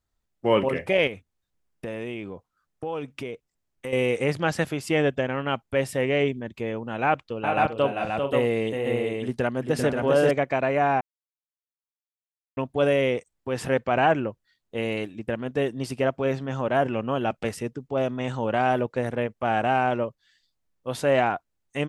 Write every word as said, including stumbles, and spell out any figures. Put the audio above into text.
¿Por ¿Por qué? qué? Te digo, porque eh, es más eficiente tener una P C gamer que una laptop. La laptop eh, eh, literalmente se puede descacarayar, no puede pues repararlo. Eh, literalmente ni siquiera puedes mejorarlo, ¿no? En la P C tú puedes mejorar lo que es repararlo. O sea, en,